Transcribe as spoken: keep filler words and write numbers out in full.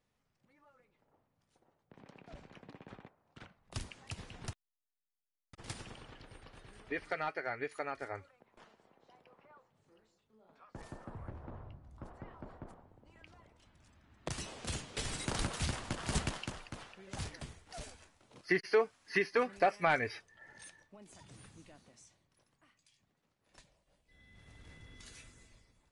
Wirf Granate ran, wirf Granate ran. Siehst du? Siehst du? Das meine ich.